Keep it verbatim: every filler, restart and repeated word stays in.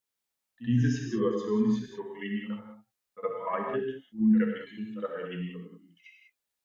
Diese Situation ist jedoch weniger verbreitet und der Begriff daher weniger üblich.